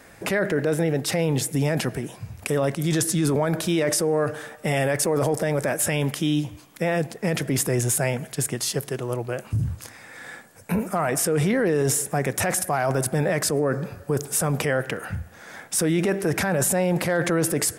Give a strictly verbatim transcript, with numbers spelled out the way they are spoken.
Character doesn't even change the entropy. Okay, like if you just use one key X O R and X O R the whole thing with that same key, and entropy stays the same. It just gets shifted a little bit. All right, so here is like a text file that's been X O R'd with some character. So you get the kind of same characteristics